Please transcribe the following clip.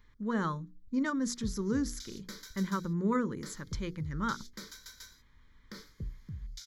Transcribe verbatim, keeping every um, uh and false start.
Well, you know Mister Zalewski and how the Morleys have taken him up.